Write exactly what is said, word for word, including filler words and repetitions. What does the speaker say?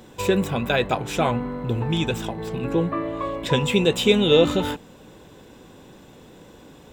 深藏在岛上浓密的草丛中，成群的天鹅和